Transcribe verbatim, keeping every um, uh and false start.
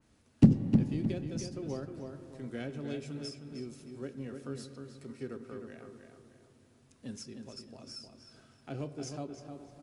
If you get this to work, congratulations, you've written your first computer program in C plus plus. I hope this helps